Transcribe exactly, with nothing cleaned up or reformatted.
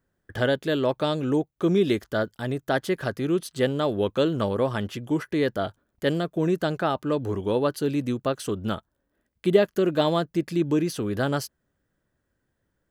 वाठारांतल्या लोकांक लोक कमी लेखतात आनी ताचे खातीरूच जेन्ना व्हंकल न्हवरो हांची गोश्ट येता, तेन्ना कोणी तांकां आपलो भुरगो वा चली दिवपाक सोदना. कित्याक तर गांवांत तितली बरी सुविधा नास